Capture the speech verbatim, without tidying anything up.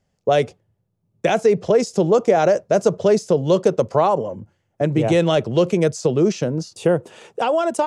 Like, that's a place to look at it. That's a place to look at the problem and begin yeah. like looking at solutions. Sure. I want to talk